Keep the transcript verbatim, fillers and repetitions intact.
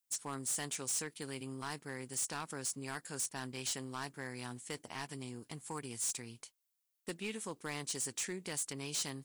forms central circulating library, the Stavros Niarchos Foundation Library on fifth Avenue and fortieth Street. The beautiful branch is a true destination,